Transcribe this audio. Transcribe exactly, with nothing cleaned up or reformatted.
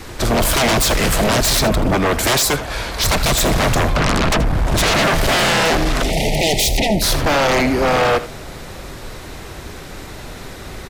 Van het Freelandse Informatiecentrum de Noordwesten stapt dat zich naartoe. Het stond bij uh,